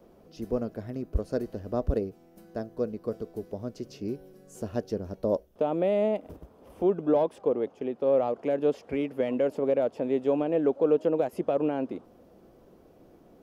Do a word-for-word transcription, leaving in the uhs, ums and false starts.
जीवन कहानी प्रसारित हेबा परे तांको निकटकू पहुंची साहाय्यर हाथ। तो आमे फूड ब्लॉग्स करू एक्चुअली तो राउरकेला जो स्ट्रीट वेंडर्स वगैरह अच्छा जो माने लोकलोचन को आसी पारु नांती